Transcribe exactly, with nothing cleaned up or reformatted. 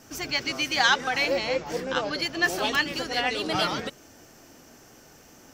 उसे कहती दीदी आप बड़े हैं, आप मुझे इतना सम्मान क्यों दे रही?